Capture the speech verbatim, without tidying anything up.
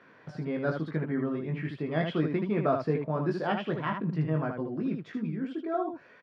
game. That's what's going to be really interesting. Actually, thinking about Saquon, this actually happened to him, I believe, two years ago.